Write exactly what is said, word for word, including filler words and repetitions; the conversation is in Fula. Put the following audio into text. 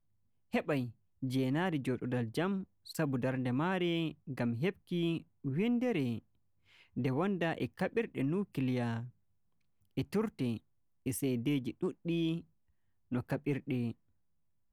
heɓay jeenaari jooɗodal jam sabu darnde maare ngam heɓki windere nde wonda e kaɓirɗe nukiliya e turte e seydeeji ɗuɗɗi no kaɓirɗe.